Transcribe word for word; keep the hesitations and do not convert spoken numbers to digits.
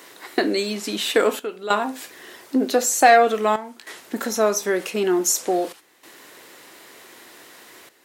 an easy, sheltered life and just sailed along because I was very keen on sport.